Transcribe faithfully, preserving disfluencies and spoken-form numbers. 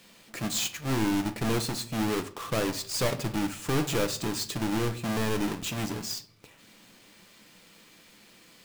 construe the kenosis view of Christ sought to do full justice to the real humanity of Jesus.